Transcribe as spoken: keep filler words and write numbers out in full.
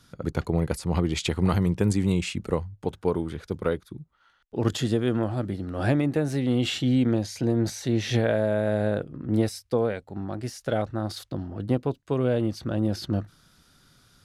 aby ta komunikace mohla být ještě jako mnohem intenzivnější pro podporu těchto projektů? Určitě by mohla být mnohem intenzivnější. Myslím si, že město jako magistrát nás v tom hodně podporuje, nicméně jsme